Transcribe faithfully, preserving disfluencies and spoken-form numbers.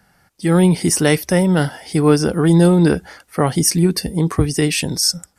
During his lifetime he was renowned for his lute improvisations.